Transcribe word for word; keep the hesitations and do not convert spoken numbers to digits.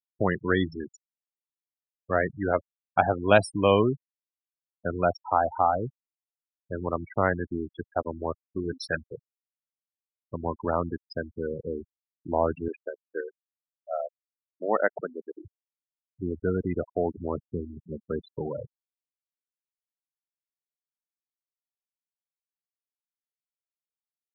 point raises, right? You have, I have less lows and less high highs. And what I'm trying to do is just have a more fluid center, a more grounded center, a larger center, uh, more equanimity, the ability to hold more things in a graceful way.